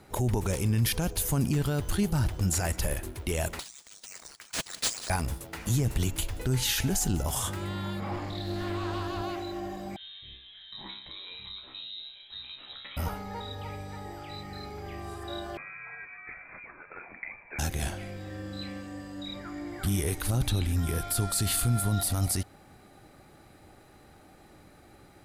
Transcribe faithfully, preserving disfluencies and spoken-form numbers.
Coburger Innenstadt von ihrer privaten Seite. Der Gang. Ihr Blick durchs Schlüsselloch. Die Äquatorlinie zog sich fünfundzwanzig